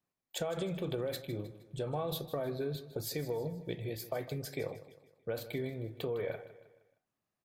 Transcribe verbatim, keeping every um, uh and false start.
Charging to the rescue, Jamal surprises Percival with his fighting skill, rescuing Victoria.